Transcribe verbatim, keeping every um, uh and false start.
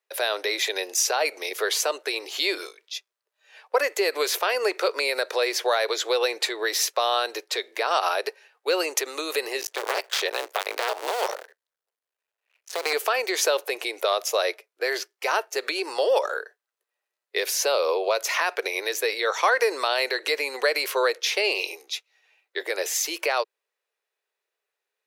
the foundation inside me for something huge. What it did was finally put me in a place where I was willing to respond to God, willing to move in His direction and find out more. So do you find yourself thinking thoughts like, there's got to be more? If so, what's happening is that your heart and mind are getting ready for a change. You're going to seek out